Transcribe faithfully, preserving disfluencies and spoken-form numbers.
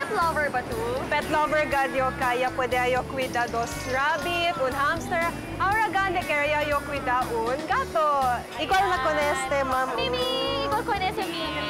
Pet lover ba to? Pet lover gadyo kaya pwede ayo cuida dos rabbit, un hamster. Ahora gande kaya ayo cuida un gato. Igual na con este, ma'am. Mimi, igual con ese Mimi.